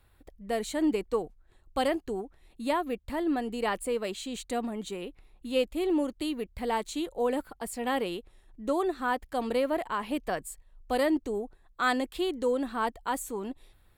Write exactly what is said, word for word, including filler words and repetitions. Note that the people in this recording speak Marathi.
दर्शन देतो, परंतु या विठ्ठल मंदिराचे वैशिष्ट्य म्हणजे येथील मूर्ती विठ्ठलाची ओळख असणारे दोन हात कमरेवर आहेतच, परंतु आणखी दोन हात आसून